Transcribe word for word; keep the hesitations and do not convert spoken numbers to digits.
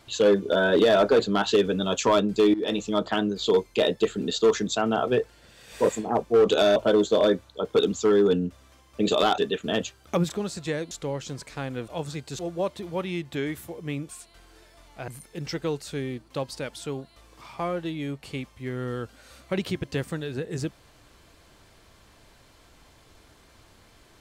So uh, yeah, I go to massive, and then I try and do anything I can to sort of get a different distortion sound out of it. Got some outboard uh, pedals that I, I put them through and things like that at a different edge. I was going to suggest distortions kind of obviously just well, what do, what do you do for? I mean, uh, integral to dubstep. So how do you keep your how do you keep it different? Is it is it